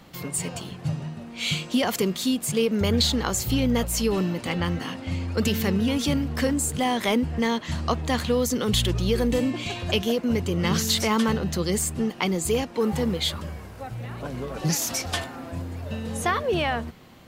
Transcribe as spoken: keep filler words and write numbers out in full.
City. Hier auf dem Kiez leben Menschen aus vielen Nationen miteinander. Und die Familien, Künstler, Rentner, Obdachlosen und Studierenden ergeben mit den Nachtschwärmern und Touristen eine sehr bunte Mischung. Mist. Samir,